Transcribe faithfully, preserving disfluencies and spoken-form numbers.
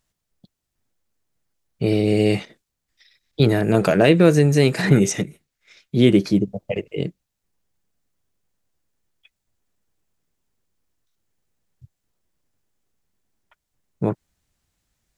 ええ、いいな。なんかライブは全然行かないんですよね。家で聞いてばっかりで。もう